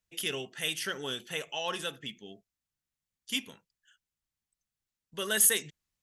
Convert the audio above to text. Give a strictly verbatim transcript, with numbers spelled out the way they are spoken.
Kittle, pay Trent Williams, pay all these other people, keep him. But let's say